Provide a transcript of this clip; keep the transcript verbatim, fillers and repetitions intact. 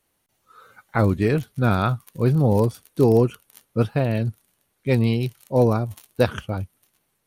Awdur, na, oedd modd dod yr hen geni olaf ddechrau.